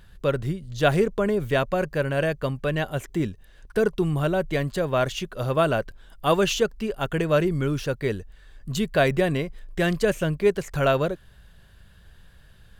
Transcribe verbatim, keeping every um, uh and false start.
स्पर्धी जाहीरपणे व्यापार करणाऱ्या कंपन्या असतील तर तुम्हाला त्यांच्या वार्षिक अहवालात आवश्यक ती आकडेवारी मिळू शकेल, जी कायद्याने त्यांच्या संकेतस्थळावर